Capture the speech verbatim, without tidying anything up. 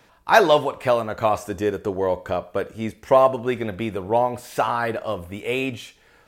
I love what Kellyn Acosta did at the World Cup, but he's probably going to be the wrong side of the age